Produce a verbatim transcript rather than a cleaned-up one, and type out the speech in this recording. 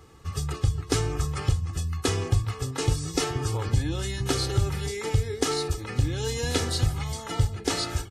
For millions of years, and millions of homes,